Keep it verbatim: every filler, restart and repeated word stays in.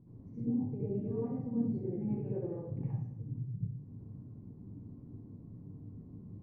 ¿sí? Debido a las condiciones meteorológicas.